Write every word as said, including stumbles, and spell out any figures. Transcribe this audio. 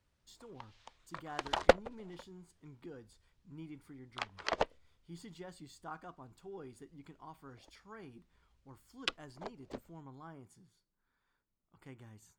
store to gather any munitions and goods needed for your journey. He suggests you stock up on toys that you can offer as trade or flip as needed to form alliances. Okay, guys,